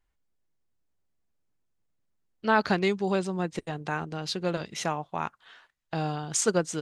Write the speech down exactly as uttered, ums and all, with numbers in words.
那肯定不会这么简单的，是个冷笑话。呃，四个字。